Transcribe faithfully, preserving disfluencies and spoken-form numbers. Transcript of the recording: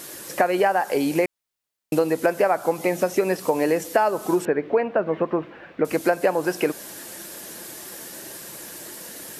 descabellada e ilegal, donde planteaba compensaciones con el Estado, cruce de cuentas. Nosotros lo que planteamos es que el